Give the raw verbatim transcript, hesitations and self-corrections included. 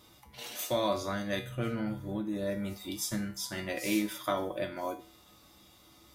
Vor seiner Krönung wurde er mit Wissen seiner Ehefrau ermordet.